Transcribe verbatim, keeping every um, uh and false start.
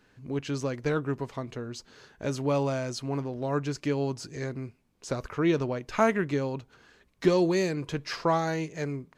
which is like their group of hunters, as well as one of the largest guilds in South Korea, the White Tiger Guild, go in to try and